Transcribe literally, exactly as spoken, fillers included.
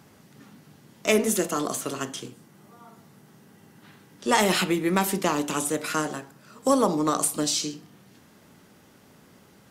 ايه نزلت على القصر عدلي. لا يا حبيبي ما في داعي تعذب حالك، والله مو ناقصنا شي.